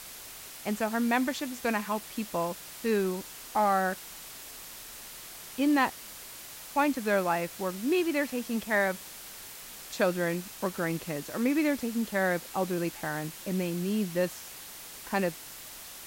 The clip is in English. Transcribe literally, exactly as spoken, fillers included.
And so her membership is going to help people who are in that point of their life where maybe they're taking care of children or grandkids, or maybe they're taking care of elderly parents and they need this kind of